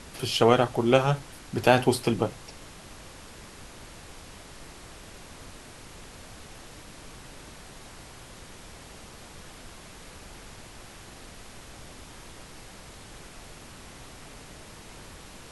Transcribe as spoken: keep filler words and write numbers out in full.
في الشوارع كلها بتاعت وسط البلد.